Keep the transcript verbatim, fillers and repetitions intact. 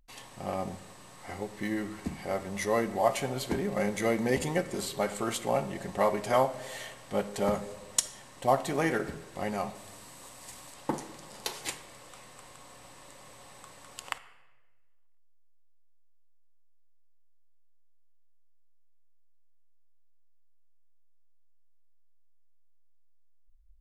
Um, I hope you have enjoyed watching this video. I enjoyed making it. This is my first one, you can probably tell. But uh, talk to you later. Bye now.